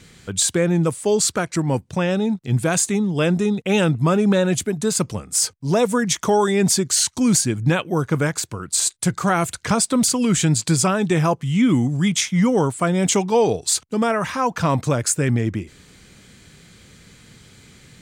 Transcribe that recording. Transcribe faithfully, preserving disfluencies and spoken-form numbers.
spanning the full spectrum of planning, investing, lending, and money management disciplines. Leverage Corient's exclusive network of experts to craft custom solutions designed to help you reach your financial goals, no matter how complex they may be.